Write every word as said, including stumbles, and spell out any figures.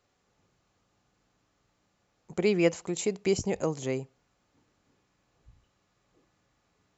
привет включи песню элджей